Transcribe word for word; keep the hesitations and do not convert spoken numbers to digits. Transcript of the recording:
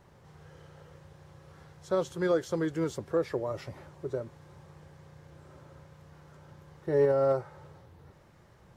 Sounds to me like somebody's doing some pressure washing with them. Okay, uh,